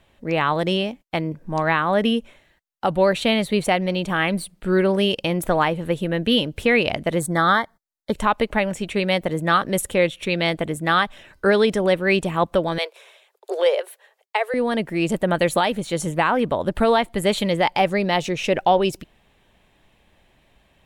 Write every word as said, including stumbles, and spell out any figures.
reality and morality. Abortion, as we've said many times, brutally ends the life of a human being, period. That is not ectopic pregnancy treatment. That is not miscarriage treatment. That is not early delivery to help the woman live. Everyone agrees that the mother's life is just as valuable. The pro-life position is that every measure should always be